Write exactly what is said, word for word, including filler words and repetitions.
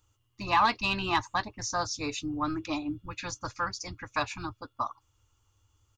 The Allegheny Athletic Association won the game, which was the first in professional football.